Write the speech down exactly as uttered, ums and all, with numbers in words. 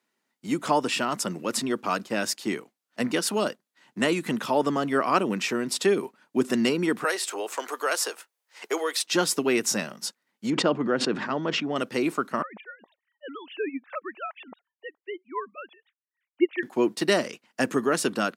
You call the shots on what's in your podcast queue. And guess what? Now you can call them on your auto insurance too with the Name Your Price tool from Progressive. It works just the way it sounds. You tell Progressive how much you want to pay for car insurance, and they'll show you coverage options that fit your budget. Get your quote today at Progressive dot